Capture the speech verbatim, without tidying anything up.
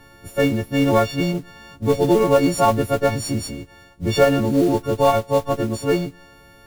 السيد اثنين وعشرين بحضور الرئيس عبد الفتاح السيسي بشأن نمو قطاع الطاقة المصري